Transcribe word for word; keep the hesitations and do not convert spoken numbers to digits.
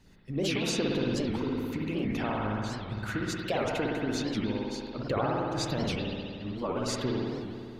Initial symptoms include feeding intolerance, increased gastric residuals, abdominal distension, and bloody stool.